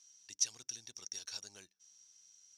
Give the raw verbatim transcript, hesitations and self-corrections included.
ടിച്ചമർത്തലിന്റെ പ്രത്യാഘാതങ്ങൾ